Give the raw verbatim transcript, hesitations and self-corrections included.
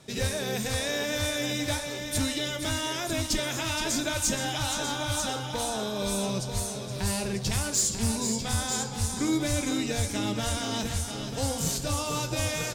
توی مرکه حضرت عباس هر کس اومد روبروی قمر افتاده